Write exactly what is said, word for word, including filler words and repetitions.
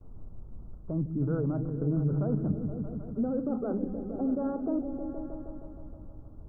Thank you very much for the invitation. No problem. And uh, thank